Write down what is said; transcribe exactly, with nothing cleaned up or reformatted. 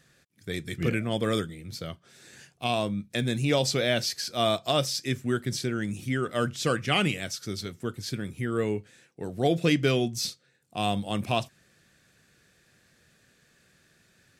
They they put yeah. it in all their other games. So, um, and then he also asks uh, us if we're considering hero. Or sorry, Johnny asks us if we're considering hero or role play builds um, on possible.